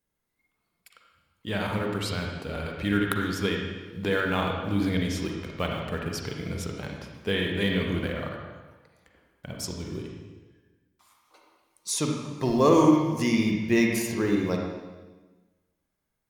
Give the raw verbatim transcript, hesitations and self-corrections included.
Yeah, one hundred percent. Uh, Peter de Cruz, they they're not losing any sleep by not participating in this event. They they know who they are. Absolutely. So below the big three, like